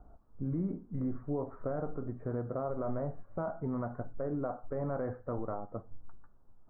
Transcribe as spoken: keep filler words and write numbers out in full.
Lì gli fu offerto di celebrare la messa in una cappella appena restaurata.